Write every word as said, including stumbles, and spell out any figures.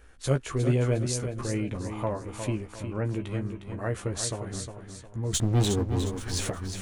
Such were the events that preyed on the heart of Felix and rendered him, when I first saw him, the most miserable of his family.